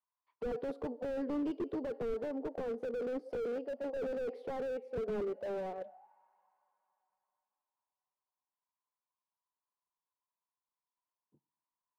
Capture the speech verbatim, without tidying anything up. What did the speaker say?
या तो उसको बोल दूंगी कि तू बताओगे हमको कौन से बैलेंस चाहिए, कि तो बोलेगा एक्स्ट्रा रेट्स लगा लेता है यार।